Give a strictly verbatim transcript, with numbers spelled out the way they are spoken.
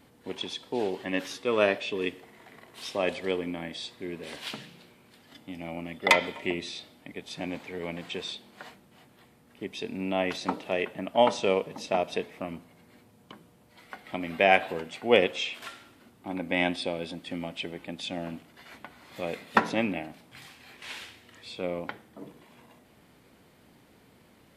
which is cool, and it still actually slides really nice through there. You know, when I grab the piece, I could send it through, and it just keeps it nice and tight, and also it stops it from coming backwards, which on the bandsaw isn't too much of a concern, but it's in there. So